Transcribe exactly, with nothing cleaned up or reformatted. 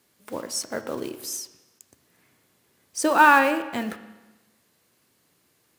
reinforce our beliefs. So I, and